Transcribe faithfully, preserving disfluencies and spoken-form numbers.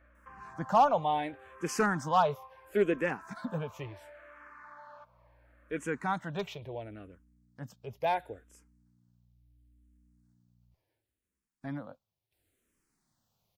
The carnal mind discerns life through the death that it sees. It's a contradiction to one another. It's, it's backwards. And